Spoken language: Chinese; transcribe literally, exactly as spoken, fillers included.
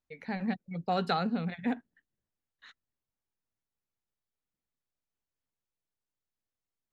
你看看这个包长什么样。